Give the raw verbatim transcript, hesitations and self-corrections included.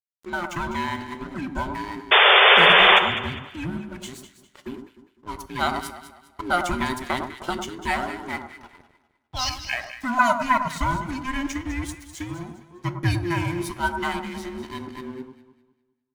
Let's be honest, I'm not your man's kind of punching down. Throughout the episode, we get introduced to the big names of nineties and, and, and